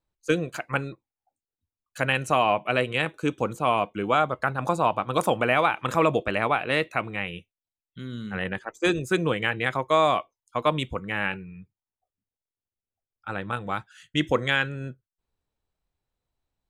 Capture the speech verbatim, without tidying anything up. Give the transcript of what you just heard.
ซึ่งมันคะแนนสอบอะไรเงี้ยคือผลสอบหรือว่าแบบการทำข้อสอบอ่ะมันก็ส่งไปแล้วอ่ะมันเข้าระบบไปแล้วอ่ะแล้วทำไงอืมอะไรนะครับซึ่งซึ่งหน่วยงานเนี้ยเขาก็เขาก็มีผลงานอะไรมั่งวะมีผลงาน